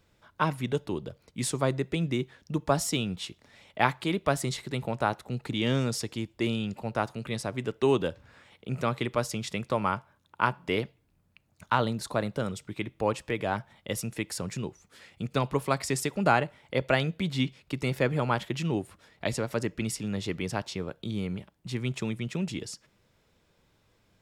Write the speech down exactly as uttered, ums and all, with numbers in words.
a vida toda. Isso vai depender do paciente. É aquele paciente que tem contato com criança, que tem contato com criança a vida toda, então aquele paciente tem que tomar até além dos quarenta anos, porque ele pode pegar essa infecção de novo. Então, a profilaxia secundária é para impedir que tenha febre reumática de novo. Aí você vai fazer penicilina G benzativa I M de vinte e um em vinte e um dias.